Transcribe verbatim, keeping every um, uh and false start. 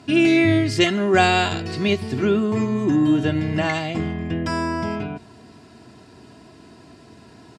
ears and rocked me through the night.